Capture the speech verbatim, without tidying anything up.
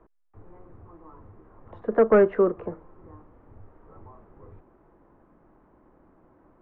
Что такое чурки?